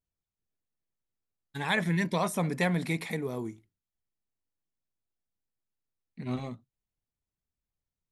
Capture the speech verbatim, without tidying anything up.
انا عارف ان انت اصلا بتعمل كيك حلو قوي. اه.